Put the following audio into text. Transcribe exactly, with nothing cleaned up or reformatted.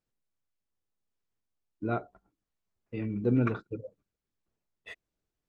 لا، هي من ضمن الاختيارات.